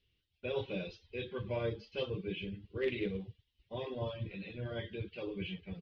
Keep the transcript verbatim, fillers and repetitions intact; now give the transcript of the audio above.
Belfast. It provides television, radio, online, and interactive television content.